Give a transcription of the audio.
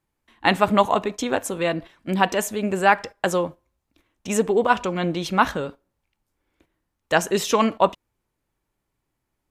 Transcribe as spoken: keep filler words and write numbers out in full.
einfach noch objektiver zu werden. Und hat deswegen gesagt, also diese Beobachtungen, die ich mache, das ist schon objektiv.